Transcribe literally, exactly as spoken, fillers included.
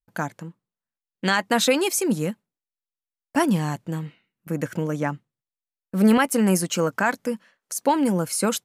картам. На отношения в семье. Понятно, выдохнула я. Внимательно изучила карты, вспомнила все, что